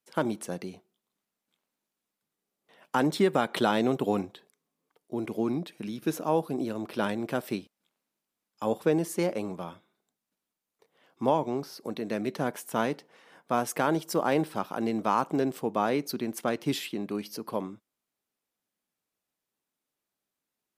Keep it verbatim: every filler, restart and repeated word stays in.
Hamidsadeh. Antje war klein und rund. Und rund lief es auch in ihrem kleinen Café, auch wenn es sehr eng war. Morgens und in der Mittagszeit war es gar nicht so einfach, an den Wartenden vorbei zu den zwei Tischchen durchzukommen.